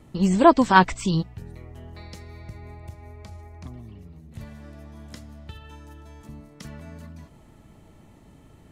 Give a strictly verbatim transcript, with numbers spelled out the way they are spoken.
i zwrotów akcji.